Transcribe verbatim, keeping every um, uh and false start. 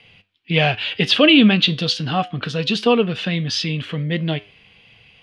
Yeah, it's funny you mentioned Dustin Hoffman, because I just thought of a famous scene from Midnight